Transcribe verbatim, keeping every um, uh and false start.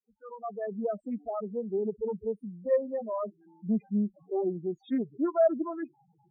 o senhor não deve aceitar vendê-lo por um preço bem menor do que o investido. E o verso número